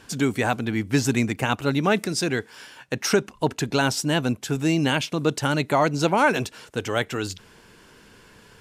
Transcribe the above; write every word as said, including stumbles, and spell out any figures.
to do if you happen to be visiting the capital, you might consider a trip up to Glasnevin to the National Botanic Gardens of Ireland. The director is